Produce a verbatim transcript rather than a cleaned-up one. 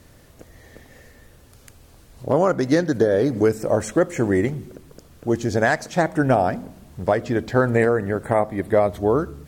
Well, I want to begin today with our scripture reading, which is in Acts chapter nine. I invite you to turn there in your copy of God's Word.